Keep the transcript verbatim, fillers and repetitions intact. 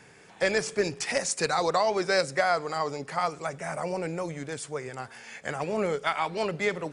And it's been tested. I would always ask God when I was in college, like, God, I want to know you this way. And I, and I want to, I want to be able to